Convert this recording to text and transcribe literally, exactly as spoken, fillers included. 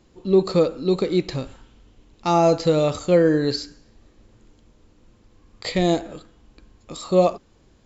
look look it at hers can her